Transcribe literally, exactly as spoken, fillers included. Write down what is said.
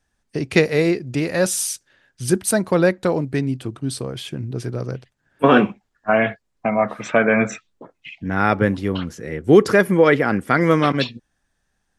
a k a. D S siebzehn Collector und Benito. Grüße euch. Schön, dass ihr da seid. Moin. Hi. Hi Markus. Hi Dennis. Guten Abend, Jungs. Ey. Wo treffen wir euch an? Fangen wir mal mit